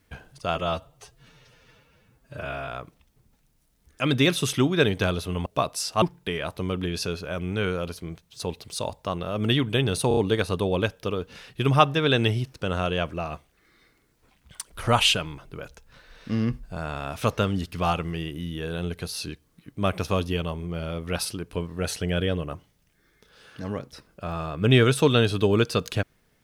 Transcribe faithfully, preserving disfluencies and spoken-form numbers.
så här att eh, ja, men dels så slog den ju inte heller som de hoppats. Hade gjort det, att de hade blivit så ännu liksom sålt som satan. Ja, men det gjorde den inte, sålde ganska dåligt. Och då, de hade väl en hit med den här jävla Crushem, du vet. Mm. Uh, för att den gick varm i, i den lyckas marknadsföra genom uh, wrestling, på wrestlingarenorna. Yeah, right. uh, Men i övrigt sålde den ju så dåligt så att